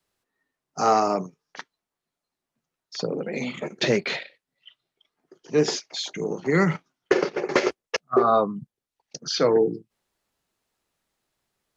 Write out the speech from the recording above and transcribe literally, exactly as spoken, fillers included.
Um, so let me take this stool here. Um, so